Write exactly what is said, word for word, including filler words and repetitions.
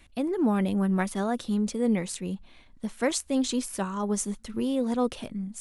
In the morning, when Marcella came to the nursery, the first thing she saw was the three little kittens.